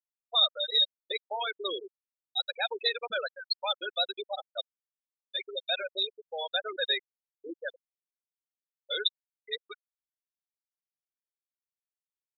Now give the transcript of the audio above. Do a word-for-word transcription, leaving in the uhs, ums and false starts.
Father is Big Boy Blue on the Cavalcade of America, sponsored by the DuPont Company. Making a better thing for better living together. First, it's